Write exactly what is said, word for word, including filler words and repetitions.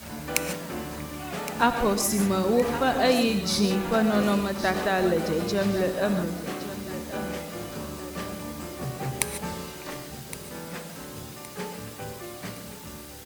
Afɔ si me woƒe eye dzĩ ƒe nɔnɔmetata le dzedzem le eme.